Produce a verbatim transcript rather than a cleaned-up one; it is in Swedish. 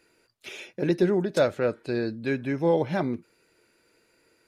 Ja, lite roligt där för att du, du var och hämtade